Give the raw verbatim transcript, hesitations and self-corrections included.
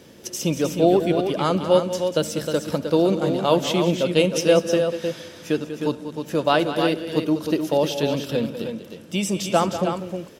sind wir froh über die Antwort, dass sich der Kanton eine Aufschiebung der Grenzwerte für, für, für weitere Produkte vorstellen könnte. Diesen Standpunkt